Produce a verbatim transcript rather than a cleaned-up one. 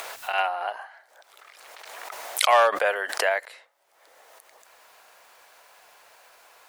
uh, are a better deck.